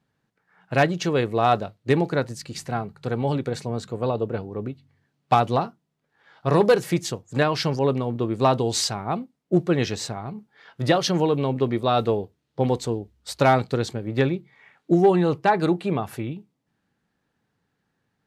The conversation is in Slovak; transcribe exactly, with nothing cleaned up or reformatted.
Radičovej vláda demokratických strán, ktoré mohli pre Slovensko veľa dobrého urobiť, padla. Robert Fico v ďalšom volebnom období vládol sám, úplne že sám. V ďalšom volebnom období vládol pomocou strán, ktoré sme videli. Uvoľnil tak ruky mafii,